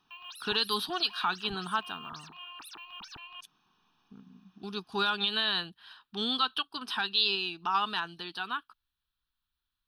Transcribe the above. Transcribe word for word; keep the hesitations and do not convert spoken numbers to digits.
그래도 손이 가기는 하잖아. 우리 고양이는 뭔가 조금 자기 마음에 안 들잖아?